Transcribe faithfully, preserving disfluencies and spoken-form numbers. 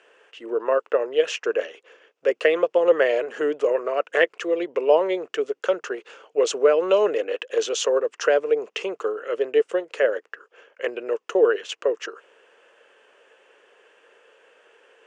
he remarked on yesterday. They came upon a man who, though not actually belonging to the country, was well known in it as a sort of traveling tinker of indifferent character, and a notorious poacher.